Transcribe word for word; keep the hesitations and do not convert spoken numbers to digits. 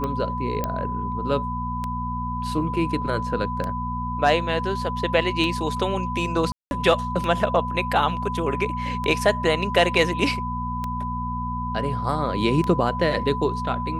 Problems आती है यार, मतलब सुन के ही कितना अच्छा लगता है भाई। मैं तो सबसे पहले यही सोचता हूँ उन तीन दोस्तों जो मतलब अपने काम को छोड़ के एक साथ प्लानिंग कर कैसे लिए। अरे हाँ यही तो बात है, देखो स्टार्टिंग